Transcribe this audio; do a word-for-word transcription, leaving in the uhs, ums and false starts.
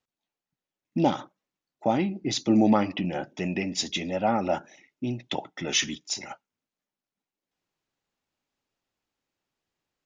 Na, quai es pel mumaint üna tendenza generala in tuot la Svizra.